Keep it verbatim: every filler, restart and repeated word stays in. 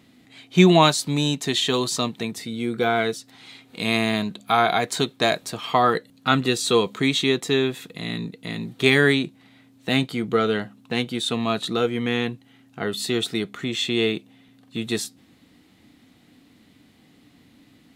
he wants me to show something to you guys, and I, I took that to heart. I'm just so appreciative, and and Gary, thank you, brother. Thank you so much. Love you, man. I seriously appreciate you just